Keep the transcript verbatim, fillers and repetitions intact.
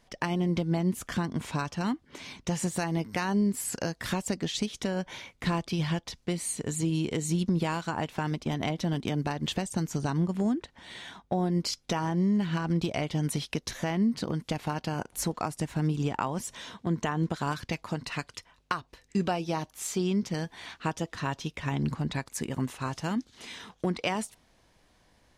einen demenzkranken Vater. Das ist eine ganz äh, krasse Geschichte. Kathi hat, bis sie sieben Jahre alt war, mit ihren Eltern und ihren beiden Schwestern zusammengewohnt. Und dann haben die Eltern sich getrennt und der Vater zog aus der Familie aus. Und dann brach der Kontakt ab. Über Jahrzehnte hatte Kathi keinen Kontakt zu ihrem Vater. Und erst